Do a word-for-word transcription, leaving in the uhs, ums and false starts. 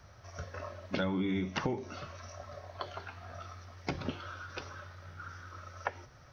Then we put